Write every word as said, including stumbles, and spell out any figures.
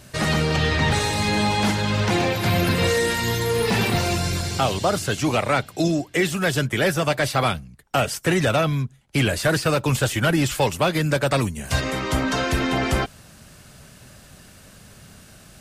El Barça Juga RAC u és una gentilesa de CaixaBank, Estrella Damm i la xarxa de concessionaris Volkswagen de Catalunya.